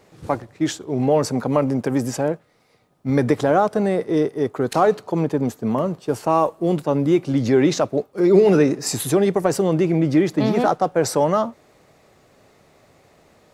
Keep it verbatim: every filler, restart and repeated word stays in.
faktikisht u morën se më ka marrë në intervistë disa herë, me deklaratën e, e, e kryetarit të komunitetit musliman që tha unë do ta ndjek ligjërisht apo unë dhe institucioni që përfaqëson do ndjekim ligjërisht të gjitha ata persona